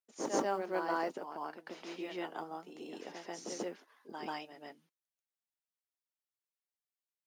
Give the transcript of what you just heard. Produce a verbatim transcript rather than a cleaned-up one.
itself relies upon confusion among the offensive linemen.